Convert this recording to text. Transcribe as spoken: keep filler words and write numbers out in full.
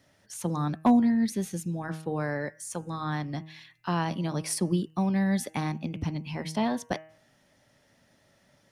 salon owners. This is more for salon, uh, you know, like suite owners and independent hairstylists. But